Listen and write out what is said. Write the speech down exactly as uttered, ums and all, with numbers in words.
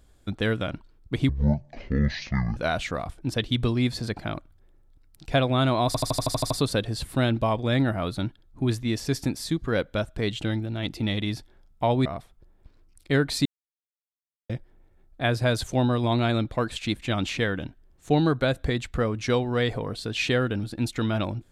there then, but he worked closely with Ashraf and said he believes his account. Catalano also said his friend Bob Langerhausen, who was the assistant super at Bethpage during the nineteen eighties, always off. Eric C., as has former Long Island Parks chief John Sheridan. Former Bethpage pro Joe Rahor says Sheridan was instrumental